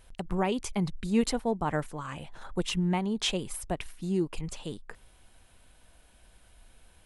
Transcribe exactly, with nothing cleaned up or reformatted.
a bright and beautiful butterfly, which many chase but few can take.